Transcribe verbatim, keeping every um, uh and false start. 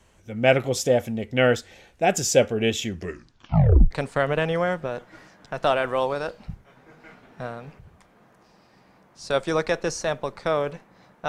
The medical staff and Nick Nurse, that's a separate issue. Confirm it anywhere, but I thought I'd roll with it. Um, so if you look at this sample code,